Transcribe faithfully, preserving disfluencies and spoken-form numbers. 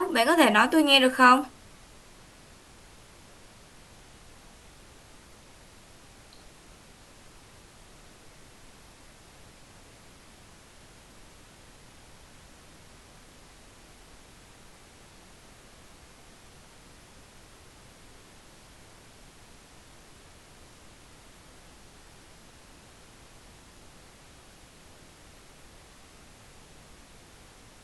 Bạn có thể nói tôi nghe được không?